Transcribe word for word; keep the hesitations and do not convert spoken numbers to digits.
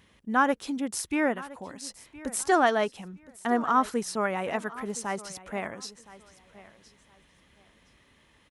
Not a kindred spirit, of course, but still I like him, and I'm awfully sorry I ever criticized his prayers.